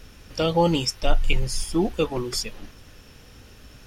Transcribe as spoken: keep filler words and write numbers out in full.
Protagonista en su evolución.